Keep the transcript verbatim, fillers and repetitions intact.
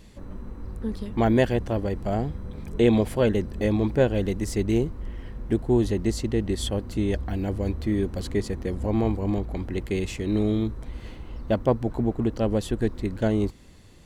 Okay. Ma mère, elle ne travaille pas. Et mon, frère, elle est, et mon père, elle est décédé. Du coup, j'ai décidé de sortir en aventure parce que c'était vraiment, vraiment compliqué chez nous. Il n'y a pas beaucoup, beaucoup de travail sur que tu gagnes.